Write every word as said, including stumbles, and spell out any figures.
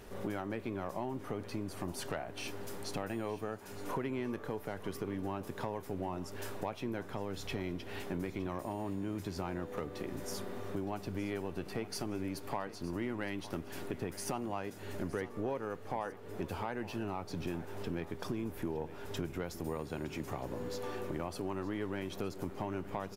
We are making our own proteins from scratch, starting over, putting in the cofactors that we want, the colorful ones, watching their colors change, and making our own new designer proteins. We want to be able to take some of these parts and rearrange them to take sunlight and break water apart into hydrogen and oxygen to make a clean fuel to address the world's energy problems. We also want to rearrange those component parts